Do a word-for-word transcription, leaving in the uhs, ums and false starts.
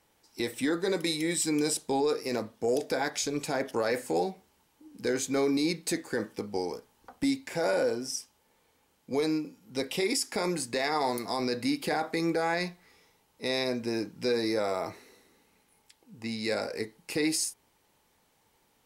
If you're going to be using this bullet in a bolt action type rifle, there's no need to crimp the bullet, because when the case comes down on the decapping die and the the uh, the uh, case